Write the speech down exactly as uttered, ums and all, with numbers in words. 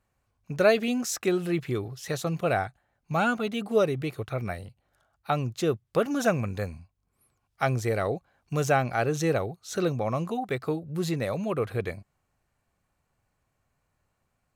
Driving skill review सेसनफोरा माबायदि गुवारै बेखेवथारनाय, आं जोबोद मोजां मोनदों। आं जेराव मोजां आरो जेराव सोलोंबावनांगौ बेखौ बुजिनायाव मदद होदों।